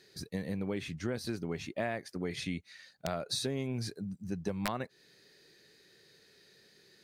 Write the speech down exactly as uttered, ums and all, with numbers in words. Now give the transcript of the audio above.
in, in the way she dresses, the way she acts, the way she uh, sings, the demonic